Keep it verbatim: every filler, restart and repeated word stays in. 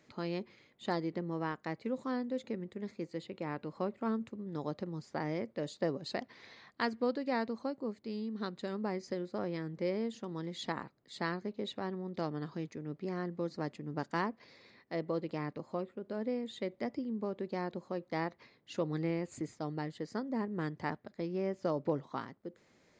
های شدید موقتی رو خواهند داشت که میتونه خیزش گرد و خاک رو هم تو نقاط مستعد داشته باشه. از باد و گرد و خاک گفتیم. همچنان برای سه روز آینده شمال شرق شرق کشورمون، دامنه های جنوبی البرز و جنوب غرب باد و گرد و خاک رو داره. شدت این باد و گرد و خاک در شمال سیستان بلوچستان در منطقه زابل خواهد بود.